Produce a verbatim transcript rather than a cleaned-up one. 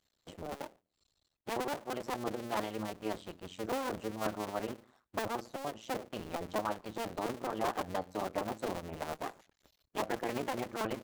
मुंबई पोलिसांमधून मिळालेली माहिती अशी की शिरूर अर्जुनवाड रोडवरील भगतसिंह शेट्टी यांच्या मालकीच्या दोन ट्रॉल्या अज्ञात चोरट्यानं चोरून नेल्या होत्या. या प्रकरणी त्यांनी ट्रॉलीत